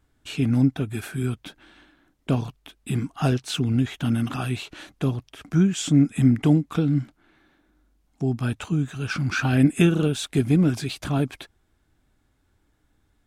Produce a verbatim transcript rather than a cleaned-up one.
hinuntergeführt, dort im allzu nüchternen Reich, dort büßen im Dunkeln, wo bei trügerischem Schein irres Gewimmel sich treibt.